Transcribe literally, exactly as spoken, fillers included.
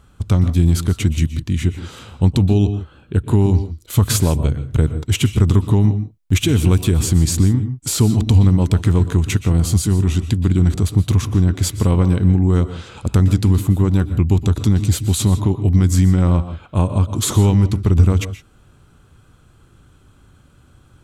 tam, kde je dneska ChatGPT, že on to bol ako fakt slabé. Pred, ešte pred rokom, ešte aj v lete, ja si myslím, som od toho nemal také veľké očakávania. Ja som si hovoril, že ty brďo, nech to aspoň trošku nejaké správania emuluje a tam, kde to bude fungovať nejak blbo, tak to nejakým spôsobom ako obmedzíme a, a, a schováme to pred hráč.